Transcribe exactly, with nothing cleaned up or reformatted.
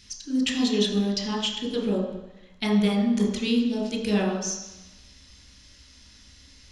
The treasures were attached to the rope, and then the three lovely girls